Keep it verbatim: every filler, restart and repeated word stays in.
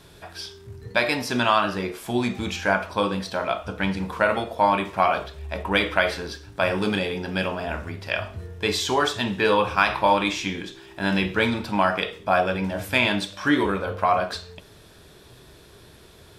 Beckett and Simonon is a fully bootstrapped clothing startup that brings incredible quality product at great prices by eliminating the middleman of retail. They source and build high quality shoes, and then they bring them to market by letting their fans pre-order their products